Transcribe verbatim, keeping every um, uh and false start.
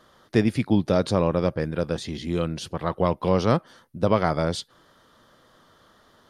té dificultats a l'hora de prendre decisions, per la qual cosa, de vegades,